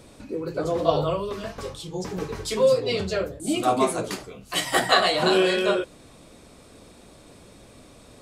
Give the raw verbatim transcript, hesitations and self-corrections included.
で俺たちもなるほどね。じゃあ希望込めて希望で言っちゃうね。菅田将暉くん。やめと。